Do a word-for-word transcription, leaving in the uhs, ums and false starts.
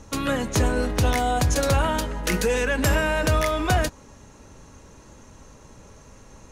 मैं चलता चला तेरे नैनों